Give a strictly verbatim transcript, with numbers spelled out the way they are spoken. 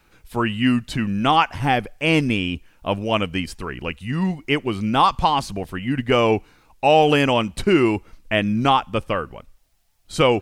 for you to not have any of one of these three. Like you, it was not possible for you to go all in on two and not the third one. So